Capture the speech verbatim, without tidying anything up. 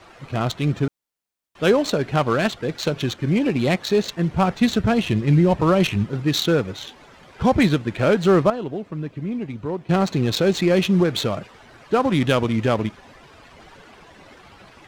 casting to. They also cover aspects such as community access and participation in the operation of this service. Copies of the codes are available from the Community Broadcasting Association website, w w w